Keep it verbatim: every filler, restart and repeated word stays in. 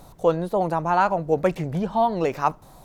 ขนส่งสัมภาระของผมไปถึงที่ห้องเลยครับ